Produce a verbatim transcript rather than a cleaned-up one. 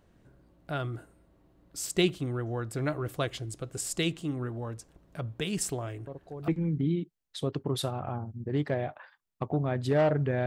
um, staking rewards. They're not reflections, but the staking rewards, a baseline. Coding di suatu perusahaan. Jadi kayak aku ngajar dan